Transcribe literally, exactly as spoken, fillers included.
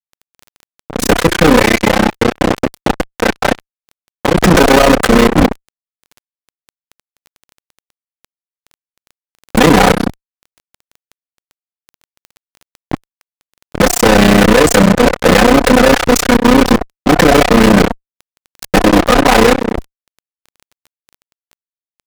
ممكن أروح منه الأربع أيام